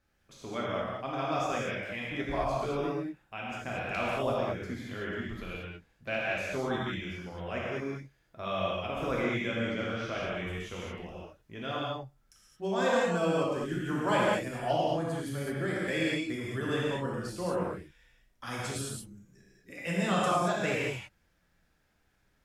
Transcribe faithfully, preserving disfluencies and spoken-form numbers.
whatsoever. I'm, I'm not saying that can't be a possibility. I'm just kind of doubtful. I think the two scenarios you presented, that as story beat is more likely. Uh, I don't feel like A E W's ever shied away from showing blood. You know? Well, I don't know. If the, you're, you're right, and all the points you just made are great. They they really incorporated the story. I just, and then on top of that, they